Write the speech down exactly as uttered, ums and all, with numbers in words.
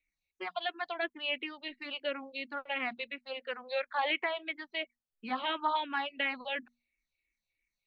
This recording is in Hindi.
तो मतलब मैं थोड़ा क्रिएटिव भी फील करूंगी, थोड़ा हैप्पी भी फील करूंगी, और खाली टाइम में जैसे यहाँ वहाँ माइंड डाइवर्ट